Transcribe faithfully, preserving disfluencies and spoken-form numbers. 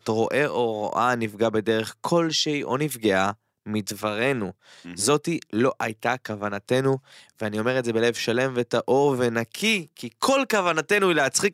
רואה או רואה נפגע בדרך כלשהי או נפגעה מדברנו. זאתי לא הייתה כוונתנו, ואני אומר את זה בלב שלם וטהור ונקי, כי כל כוונתנו היא להצחיק